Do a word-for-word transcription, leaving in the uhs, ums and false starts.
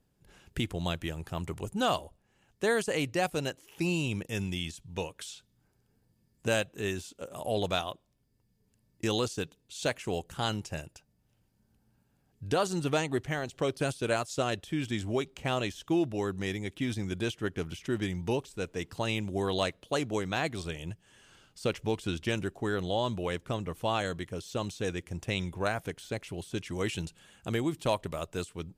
people might be uncomfortable with. No, there's a definite theme in these books that is all about illicit sexual content. Dozens of angry parents protested outside Tuesday's Wake County School Board meeting, accusing the district of distributing books that they claimed were like Playboy magazine. Such books as Genderqueer and Lawn Boy have come to fire because some say they contain graphic sexual situations. I mean, we've talked about this with